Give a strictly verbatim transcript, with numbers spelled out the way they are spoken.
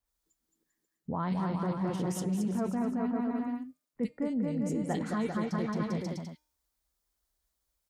Why have a blood pressure screening program? The good news is that hypertension